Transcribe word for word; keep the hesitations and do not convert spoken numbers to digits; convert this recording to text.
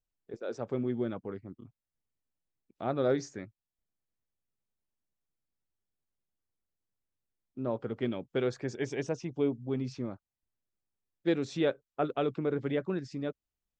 Esa, esa fue muy buena, por ejemplo. Ah, ¿no la viste? No, creo que no, pero es que es- es- esa sí fue buenísima. Pero sí, a, a- a lo que me refería con el cine